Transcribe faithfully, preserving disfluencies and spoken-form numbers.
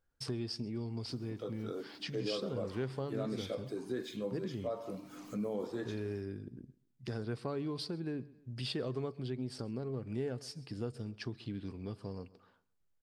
seviyesinin iyi olması da etmiyor. Çünkü işte refah iyi zaten. Ne bileyim. Ee, yani refah iyi olsa bile bir şey adım atmayacak insanlar var. Niye yatsın ki? Zaten çok iyi bir durumda falan.